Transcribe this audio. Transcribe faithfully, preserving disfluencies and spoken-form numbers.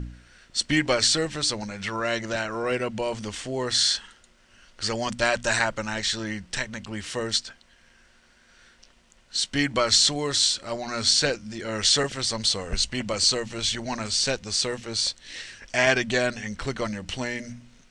Speed by surface, I want to drag that right above the force, because I want that to happen actually technically first. Speed by source, I want to set the, or surface, I'm sorry, speed by surface, you want to set the surface, add again, and click on your plane.